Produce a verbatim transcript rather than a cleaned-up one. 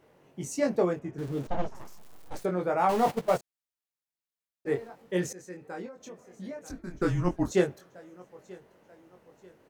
y ciento veintitrés mil pesos. Esto nos dará una ocupación del sesenta y ocho y el setenta y uno por ciento.